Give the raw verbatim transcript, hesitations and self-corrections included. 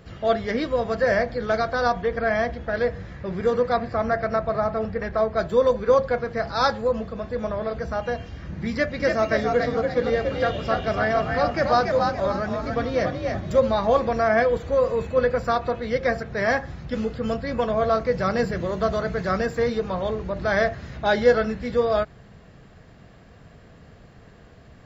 और यही वो वजह है कि लगातार आप देख रहे हैं कि पहले विरोधों का भी सामना करना पड़ रहा था उनके नेताओं का। जो लोग विरोध करते थे आज वो मुख्यमंत्री मनोहर लाल के साथ है, बीजेपी के साथ है, यूपी के लिए प्रचार प्रसार कर रहे हैं। और कल के बाद जो रणनीति बनी है, जो माहौल बना है, उसको उसको लेकर साफ तौर पर ये कह सकते हैं कि मुख्यमंत्री मनोहर लाल के जाने से, बड़ौदा दौरे पर जाने से ये माहौल बदला है। ये रणनीति जो